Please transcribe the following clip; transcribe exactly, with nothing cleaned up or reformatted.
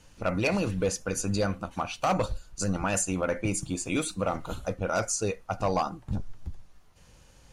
Проблемой в беспрецедентных масштабах занимается Европейский союз в рамках операции «Аталанта».